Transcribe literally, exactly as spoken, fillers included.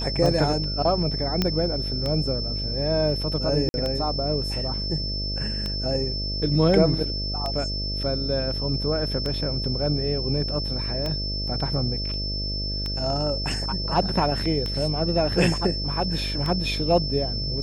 حكى لي عن اه ما انت كان عندك باين انفلونزا ولا الف يا الفتره بتاعتك دي ايوه كانت ايوه صعبه قوي الصراحه. ايوه المهم كمل اللي ف... حصل. فال... فقمت واقف يا باشا، قمت مغني ايه اغنيه قطر الحياه بتاعت احمد مكي. اه عدت على خير، فاهم؟ عدت على خير، ومحد- محدش محدش رد يعني.